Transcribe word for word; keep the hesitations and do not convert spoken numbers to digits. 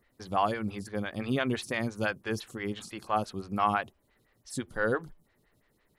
his value, and he's gonna and he understands that this free agency class was not superb.